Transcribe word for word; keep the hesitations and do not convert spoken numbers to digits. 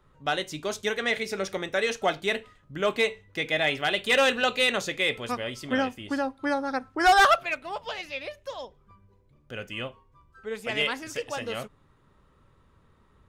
Vale, chicos, quiero que me dejéis en los comentarios cualquier bloque que queráis, ¿vale? Quiero el bloque no sé qué, pues veáis si me lo decís. Cuidado, cuidado, Dagar, cuidado, Dagar. ¿Pero cómo puede ser esto? Pero, tío. Pero si Oye, además es que cuando... Señor.